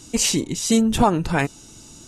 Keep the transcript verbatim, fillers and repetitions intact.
起新创团